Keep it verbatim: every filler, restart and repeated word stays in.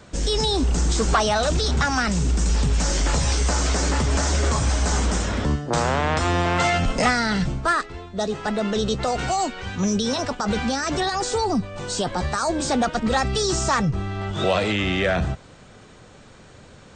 ini supaya lebih aman. Nah, Pak, daripada beli di toko, mendingan ke pabriknya aja langsung. Siapa tahu bisa dapat gratisan. Wah iya.